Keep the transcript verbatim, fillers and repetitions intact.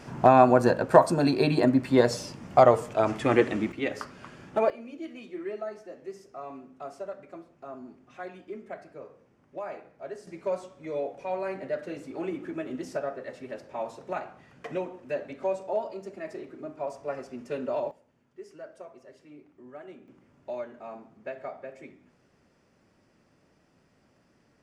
um, what's that? Approximately eighty megabits per second out of um, two hundred megabits per second. Now, but immediately you realize that this um, uh, setup becomes um, highly impractical. Why? Uh, this is because your power line adapter is the only equipment in this setup that actually has power supply. Note that because all interconnected equipment power supply has been turned off, this laptop is actually running on um, backup battery.